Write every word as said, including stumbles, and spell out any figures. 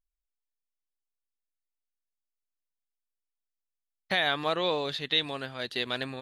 হ্যাঁ, আমারও সেটাই মনে হয় যে মানে